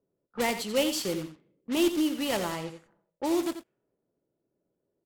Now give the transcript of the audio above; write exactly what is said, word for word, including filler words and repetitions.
Graduation made me realize all the